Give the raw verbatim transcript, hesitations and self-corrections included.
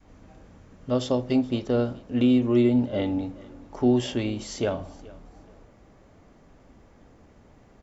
Law Shau Ping Peter Li Rulin and Khoo Swee Chiow